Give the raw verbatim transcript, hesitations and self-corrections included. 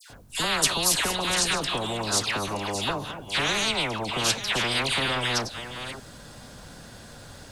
まあ、当然の話だと思うんですけれども、まあ、それ以外は僕の知ってるインフラの